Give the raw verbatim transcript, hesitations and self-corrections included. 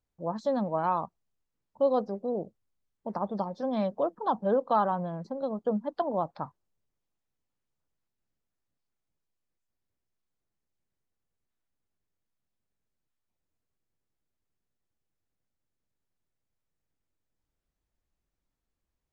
하시는 거야. 그래가지고 어, 나도 나중에 골프나 배울까라는 생각을 좀 했던 것 같아.